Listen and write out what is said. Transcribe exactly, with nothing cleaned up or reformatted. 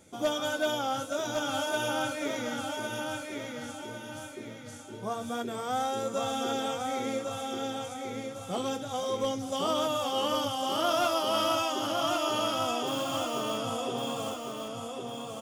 بغداداني ومن آذاني فقد أرضى الله